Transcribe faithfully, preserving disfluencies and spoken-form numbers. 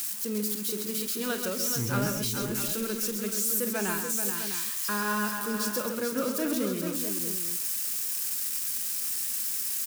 si myslím, četli všichni letos, ale vyšlo už v tom roce dva tisíce dvanáct. A končí to opravdu otevřeně.